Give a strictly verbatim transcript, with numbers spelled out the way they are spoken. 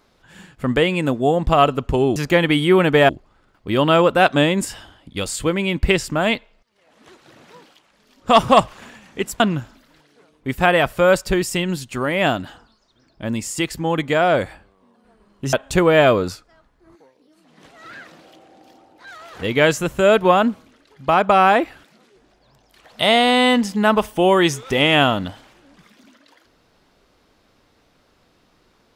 from being in the warm part of the pool. This is going to be you in about... We all know what that means. You're swimming in piss, mate. Oh, it's fun. We've had our first two Sims drown. Only six more to go. This is about two hours. There goes the third one. Bye-bye. And number four is down.